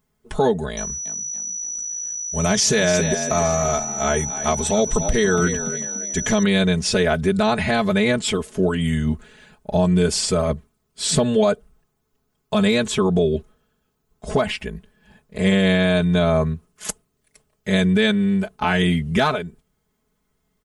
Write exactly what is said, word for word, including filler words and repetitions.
program. When I said uh, I, I was all prepared to come in and say I did not have an answer for you on this uh, somewhat unanswerable question, and um, and then I got an